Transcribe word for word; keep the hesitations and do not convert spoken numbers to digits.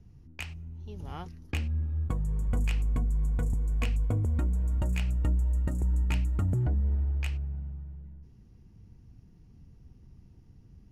Hiva.